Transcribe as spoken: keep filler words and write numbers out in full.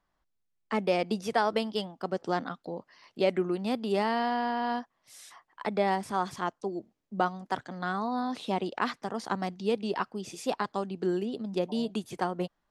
Ada digital banking kebetulan aku. Ya dulunya dia ada salah satu bank terkenal syariah terus sama dia diakuisisi atau dibeli menjadi digital bank.